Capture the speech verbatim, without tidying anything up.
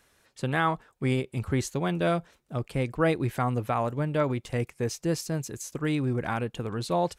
So now we increase the window. Okay, great. We found the valid window. We take this distance. It's three. We would add it to the result.